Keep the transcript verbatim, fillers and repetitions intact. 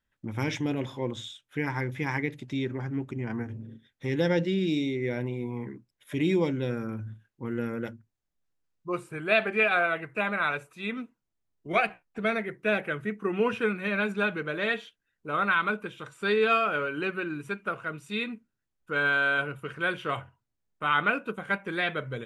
ما فيهاش ملل خالص، فيها حاجة، فيها حاجات كتير الواحد ممكن يعملها. هي اللعبة دي يعني فري ولا ولا لا؟ بص اللعبه دي انا جبتها من على ستيم. وقت ما انا جبتها كان في بروموشن، هي نازله ببلاش لو انا عملت الشخصيه ليفل ستة وخمسين في في خلال شهر. فعملته فخدت اللعبه ببلاش.